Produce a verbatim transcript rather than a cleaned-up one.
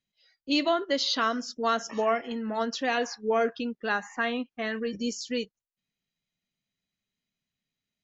Yvon Deschamps was born in Montreal's working-class Saint-Henri district.